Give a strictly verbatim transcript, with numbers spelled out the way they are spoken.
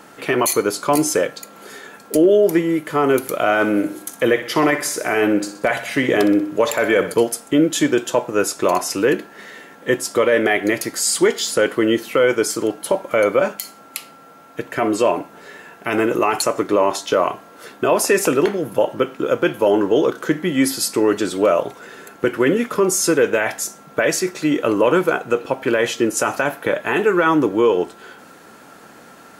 came up with this concept. All the kind of um, electronics and battery and what have you are built into the top of this glass lid. It's got a magnetic switch, so that when you throw this little top over, it comes on, and then it lights up the glass jar. Now obviously it's a little bit, a bit vulnerable. It could be used for storage as well, but when you consider that basically a lot of the population in South Africa and around the world